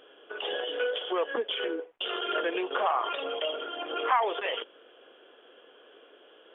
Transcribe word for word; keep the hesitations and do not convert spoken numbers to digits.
We'll put you in a new car. How was that?